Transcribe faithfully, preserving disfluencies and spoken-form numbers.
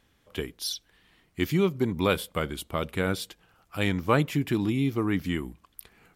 Updates. If you have been blessed by this podcast, I invite you to leave a review.